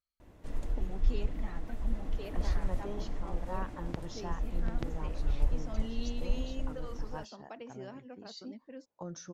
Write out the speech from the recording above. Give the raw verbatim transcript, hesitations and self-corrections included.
como que errata, como que errata, por favor. Sí, sí, hamster. Y son lindos, o sea, son parecidos a los ratones, pero